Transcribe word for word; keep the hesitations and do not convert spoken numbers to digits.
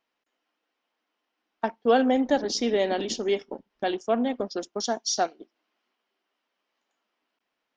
Actualmente reside en Aliso Viejo, California con su esposa Sandy.